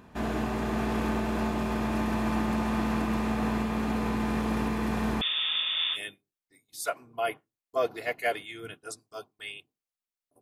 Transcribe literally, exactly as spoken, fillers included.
And something might bug the heck out of you and it doesn't bug me.